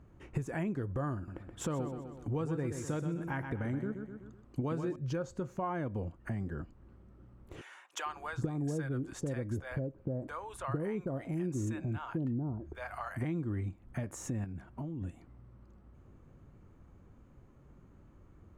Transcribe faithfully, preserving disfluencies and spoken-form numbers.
His anger burned. So, was it a sudden act of anger? Was it justifiable anger? John Wesley, John Wesley said of this text that, text that those are those angry, are angry and, sin, and not, sin not, that are angry at sin only.